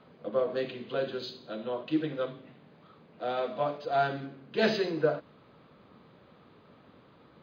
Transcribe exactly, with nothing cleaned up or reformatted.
about making pledges and not keeping them. Uh, but I'm guessing that